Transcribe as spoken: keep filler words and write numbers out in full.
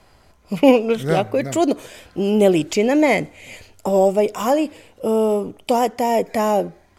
Jako je da, čudno. Da. Ne liči na mene. Ovaj, ali uh, ta, ta, ta